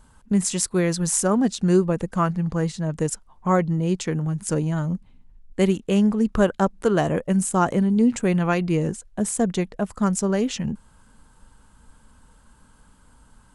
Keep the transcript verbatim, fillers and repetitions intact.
Mister Squares was so much moved by the contemplation of this hard nature in one so young, that he angrily put up the letter and sought in a new train of ideas a subject of consolation.